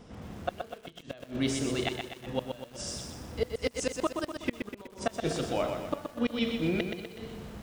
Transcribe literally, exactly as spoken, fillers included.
Another feature that we recently added was it's equivalent to remote session support. We've made